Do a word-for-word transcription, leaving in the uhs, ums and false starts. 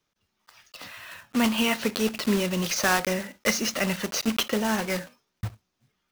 Mein Herr vergebt mir, wenn ich sage, es ist eine verzwickte Lage.